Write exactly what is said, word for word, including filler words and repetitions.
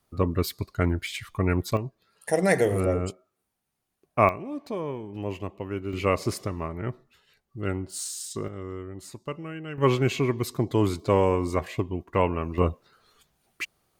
dobre spotkanie przeciwko Niemcom. Karnego wywalić. A, no to można powiedzieć, że asystema, nie? Więc, więc super. No i najważniejsze, że bez kontuzji to zawsze był problem, że